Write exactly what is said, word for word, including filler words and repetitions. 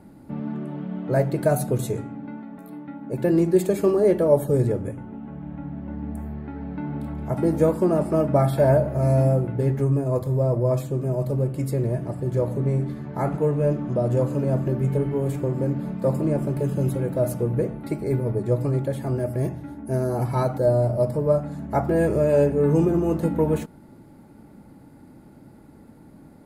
লাইটটি কাজ করছে, একটা নির্দিষ্ট সময়ে এটা অফ হয়ে যাবে। আপনি যখন আপনার বাসায় বেডরুমে অথবা ওয়াশরুমে অথবা কিচেনে আপনি যখনই অন করবেন বা যখনই আপনি ভিতরে প্রবেশ করবেন তখনই আপনাকে সেন্সরে কাজ করবে। ঠিক এইভাবে যখন এটা সামনে আপনি হাত অথবা আপনি রুমের মধ্যে প্রবেশ